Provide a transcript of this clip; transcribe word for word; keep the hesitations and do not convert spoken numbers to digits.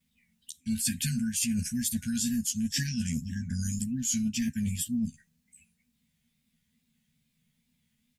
In September, she enforced the president's neutrality order during the Russo-Japanese War.